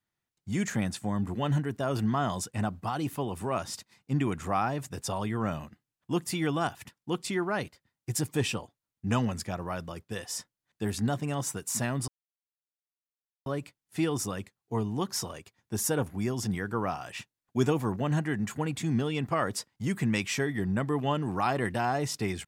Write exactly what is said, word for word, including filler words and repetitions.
You transformed one hundred thousand miles and a body full of rust into a drive that's all your own. Look to your left. Look to your right. It's official. No one's got a ride like this. There's nothing else that sounds like, feels like, or looks like the set of wheels in your garage. With over one hundred twenty-two million parts, you can make sure your number one ride or die stays